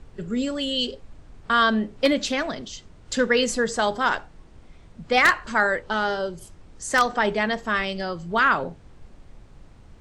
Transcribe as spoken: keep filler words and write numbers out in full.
really um, in a challenge to raise herself up. That part of self-identifying of, wow,